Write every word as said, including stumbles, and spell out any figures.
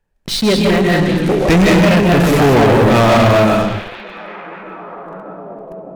She had met him before. They had met before. Uh,